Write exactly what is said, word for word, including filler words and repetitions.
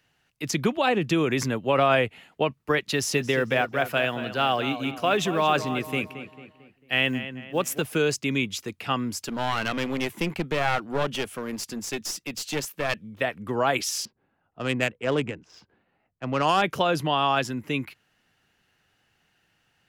It's a good way to do it, isn't it? What I what Brett just said there about Rafael Nadal. You, you close your eyes and you think. And what's the first image that comes to mind? I mean, when you think about Roger, for instance, it's it's just that that grace. I mean, that elegance. And when I close my eyes and think